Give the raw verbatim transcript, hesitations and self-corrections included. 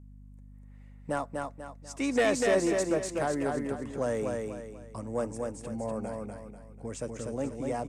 Now, now, now, Steve Nash said he expects Kyrie Irving to play on Wednesday, tomorrow night. Of course, that's a lengthy absence.